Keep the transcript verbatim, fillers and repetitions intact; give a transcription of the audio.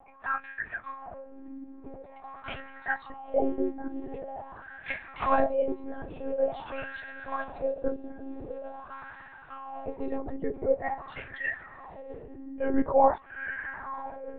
Every course.